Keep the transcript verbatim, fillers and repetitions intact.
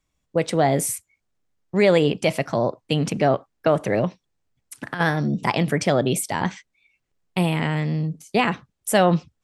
which was really difficult thing to go, go through, um, that infertility stuff. And yeah, so